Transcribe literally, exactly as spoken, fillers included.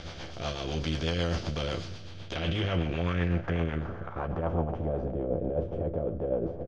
uh, will be there. But I do have one thing I definitely want you guys to do, and that's check out Dez.